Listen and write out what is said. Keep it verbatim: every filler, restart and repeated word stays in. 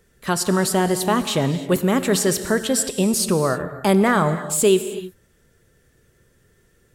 Customer satisfaction with mattresses purchased in-store. And now, save